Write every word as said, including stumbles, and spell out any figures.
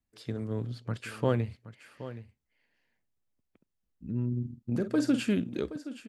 aqui no meu smartphone. Hum, Depois eu te, eu,